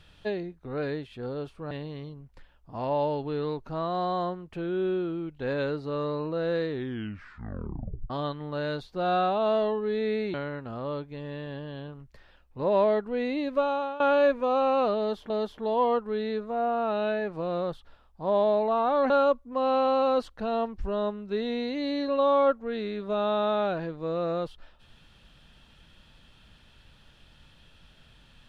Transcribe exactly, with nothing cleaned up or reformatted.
A gracious rain, all will come to desolation unless thou return again. Lord, revive us, Lord, revive us. All our help must come from thee, Lord, revive us.